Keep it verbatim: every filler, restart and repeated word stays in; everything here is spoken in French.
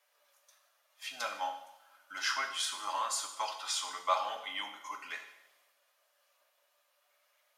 Finalement, le choix du souverain se porte sur le baron Hugh Audley.